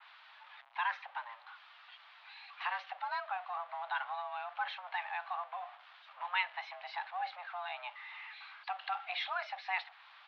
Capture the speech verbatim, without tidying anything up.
Тарас Степаненко. Тарас Степаненко, якого був удар головою у першому таймі, у якого був момент на сімдесят восьмій хвилині. Тобто йшлося все ж